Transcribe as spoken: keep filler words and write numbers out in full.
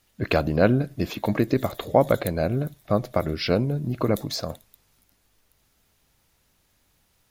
Le cardinal les fit compléter par trois bacchanales peintes par le jeune Nicolas Poussin.